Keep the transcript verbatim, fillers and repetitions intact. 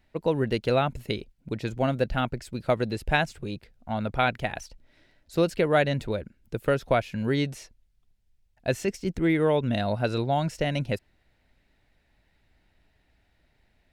radiculopathy, which is one of the topics we covered this past week on the podcast. So let's get right into it. The first question reads, a sixty-three-year-old male has a long-standing history